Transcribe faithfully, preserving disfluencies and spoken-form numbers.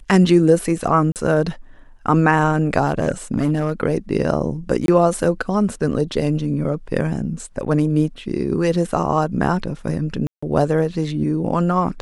And Ulysses answered, "A man, goddess, may know a great deal, but you are so constantly changing your appearance that when he meets you, it is a hard matter for him to know whether it is you or not.